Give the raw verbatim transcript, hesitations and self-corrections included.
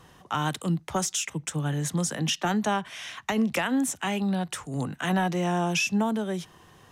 Art und Poststrukturalismus entstand da ein ganz eigener Ton, einer, der schnodderig